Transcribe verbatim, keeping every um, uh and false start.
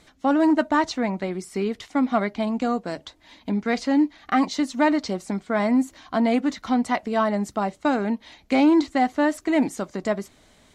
following the battering they received from Hurricane Gilbert. In Britain, anxious relatives and friends, unable to contact the islands by phone, gained their first glimpse of the devastation.